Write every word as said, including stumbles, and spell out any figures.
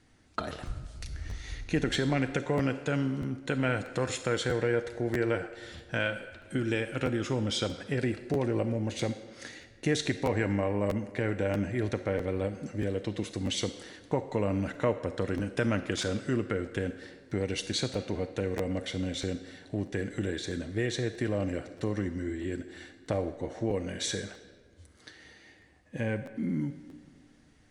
Kiitoksia. Mainittakoon, että tämä torstaiseura jatkuu vielä Yle Radio Suomessa eri puolilla. Muun muassa Keski-Pohjanmaalla käydään iltapäivällä vielä tutustumassa Kokkolan kauppatorin tämän kesän ylpeyteen pyörästi sata tuhatta euroa maksaneeseen uuteen yleiseen W C-tilaan ja torimyyjien taukohuoneeseen.